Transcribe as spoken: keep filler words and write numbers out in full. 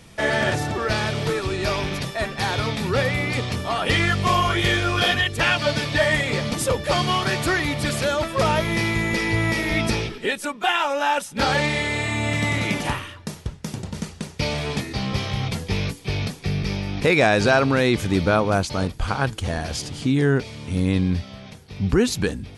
Brad Williams and Adam Ray are here for you any time of the day. So come on and treat yourself right. It's about last night. Hey guys, Adam Ray for the About Last Night podcast here in Brisbane.